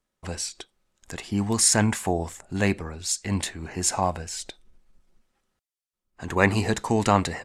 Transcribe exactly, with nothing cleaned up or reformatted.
harvest, that he will send forth laborers into his harvest. And when he had called unto him